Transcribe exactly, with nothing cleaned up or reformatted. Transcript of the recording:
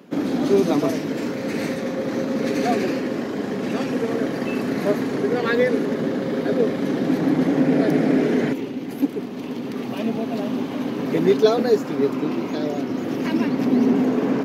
NEET लाव ना इसकी